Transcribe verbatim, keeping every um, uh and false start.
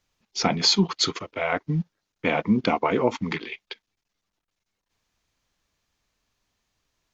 Seine Sucht zu verbergen werden dabei offengelegt.